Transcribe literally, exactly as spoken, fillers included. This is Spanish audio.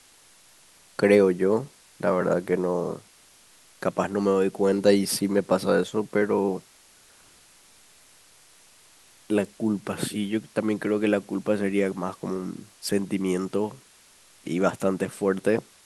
creo yo. La verdad que no, capaz no me doy cuenta y sí me pasa eso, pero la culpa, sí, yo también creo que la culpa sería más como un sentimiento y bastante fuerte.